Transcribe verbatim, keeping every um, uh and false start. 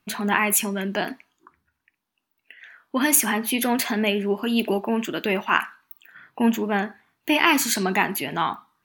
成的爱情文本。我很喜欢剧中陈美如和异国公主的对话。公主问：被爱是什么感觉呢？